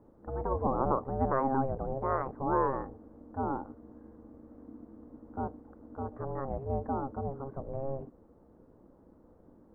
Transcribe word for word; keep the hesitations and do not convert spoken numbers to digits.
ก็ไม่ต้องห่วงแล้วหรอกไม่เป็นไรเราอยู่ตรงนี้ได้เพราะว่าก็ก็ก็ทำงานอยู่ที่นี่ก็ก็มีความสุขดี